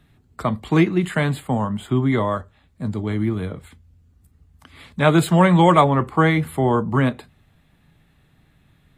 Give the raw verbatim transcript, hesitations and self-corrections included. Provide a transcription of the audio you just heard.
completely transforms who we are and the way we live. Now this morning, Lord, I want to pray for Brent.